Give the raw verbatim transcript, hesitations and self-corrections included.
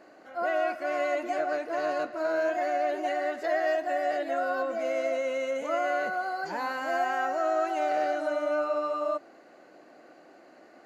Эх, девка, порнешься до любви, а